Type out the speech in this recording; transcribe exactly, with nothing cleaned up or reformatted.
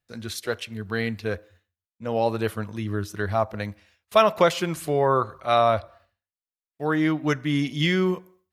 and just stretching your brain to know all the different levers that are happening. Final question for uh, for you would be, you